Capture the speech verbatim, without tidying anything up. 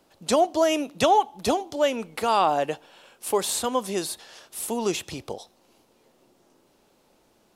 Don't blame, don't, don't blame God for some of his foolish people.